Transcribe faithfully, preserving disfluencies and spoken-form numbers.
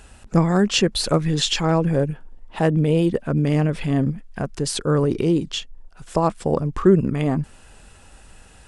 The hardships of his childhood had made a man of him at this early age, a thoughtful and prudent man.